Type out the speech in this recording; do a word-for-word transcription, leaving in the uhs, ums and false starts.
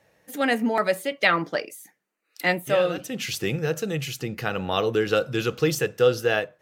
This one is more of a sit-down place. And so yeah, that's interesting. That's an interesting kind of model. There's a there's a place that does that